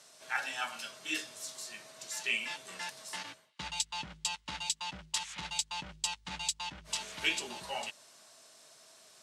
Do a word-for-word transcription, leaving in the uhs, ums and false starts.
I didn't have enough business to, to stay in business. People would call me